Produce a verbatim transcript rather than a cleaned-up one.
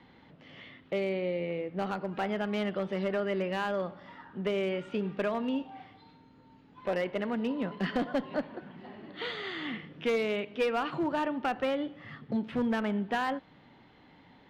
Eh, nos acompaña también el consejero delegado de Simpromi. Por ahí tenemos niños. que, que va a jugar un papel un fundamental